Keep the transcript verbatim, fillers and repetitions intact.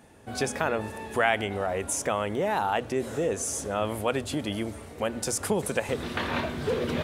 Just kind of bragging rights, going, yeah, I did this. Uh, what did you do? You went to school today.